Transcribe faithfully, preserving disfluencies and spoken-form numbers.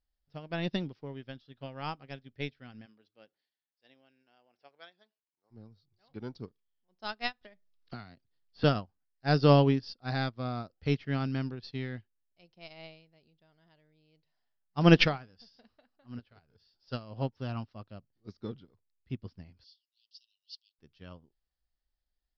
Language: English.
Talk about anything before we eventually call Rob? I got to do Patreon members, but does anyone uh, want to talk about anything? No, man. Let's, let's get into it. We'll talk after. All right. So, as always, I have uh, Patreon members here. A K A that you don't know how to read. I'm going to try this. I'm going to try this. So, hopefully I don't fuck up. Let's go, Joe. People's names. Respected Joe.